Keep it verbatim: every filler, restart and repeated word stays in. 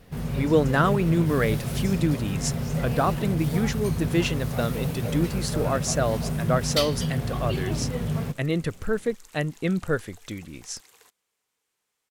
We will now enumerate a few duties, adopting the usual division of them into duties to ourselves and ourselves and to others, and into perfect and imperfect duties.